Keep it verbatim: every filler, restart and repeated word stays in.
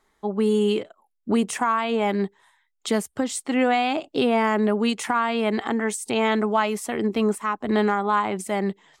We we try and just push through it, and we try and understand why certain things happen in our lives. And